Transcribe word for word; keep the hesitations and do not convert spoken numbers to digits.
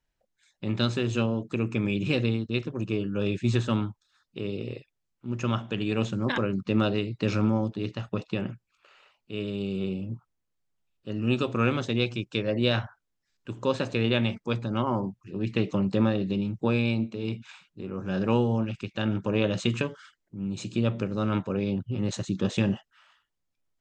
Entonces yo creo que me iría de, de esto porque los edificios son eh, mucho más peligrosos, ¿no? Por el tema de terremoto y estas cuestiones. Eh, el único problema sería que quedaría, tus cosas quedarían expuestas, ¿no? Viste, con el tema de delincuentes, de los ladrones que están por ahí al acecho, ni siquiera perdonan por ahí en, en esas situaciones.